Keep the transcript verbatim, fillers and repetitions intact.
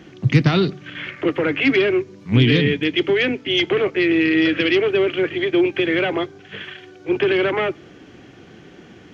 ¿Qué tal? Pues por aquí bien. Muy bien. De, de tipo bien. Y bueno, eh, deberíamos de haber recibido un telegrama. Un telegrama